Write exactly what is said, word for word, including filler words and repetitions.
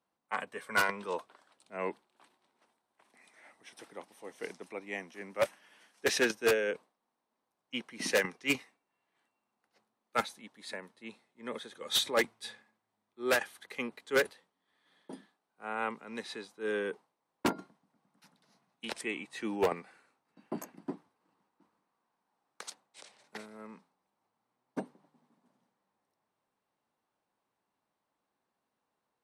at a different angle. Now, I wish I took it off before I fitted the bloody engine, but this is the E P seventy. That's the E P seventy. You notice it's got a slight left kink to it. Um, and this is the E P eighty-two one. Um,